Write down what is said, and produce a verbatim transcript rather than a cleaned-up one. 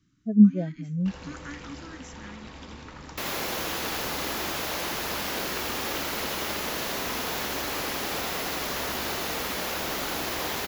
Heaven grant our mercy.